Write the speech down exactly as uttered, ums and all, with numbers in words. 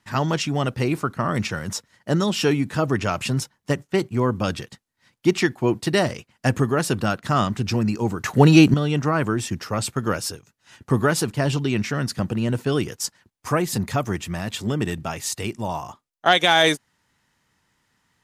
how much you want to pay for car insurance, and they'll show you coverage options that fit your budget. Get your quote today at Progressive dot com to join the over twenty-eight million drivers who trust Progressive. Progressive Casualty Insurance Company and Affiliates. Price and coverage match limited by state law. All right, guys.